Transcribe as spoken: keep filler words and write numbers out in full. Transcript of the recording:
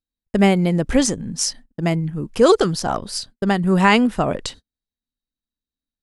The men in the prisons, the men who killed themselves, the men who hang for it.